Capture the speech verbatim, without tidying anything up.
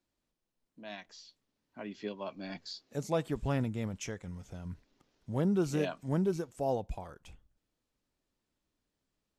Max. How do you feel about Max? It's like you're playing a game of chicken with him. When does it yeah. when does it fall apart?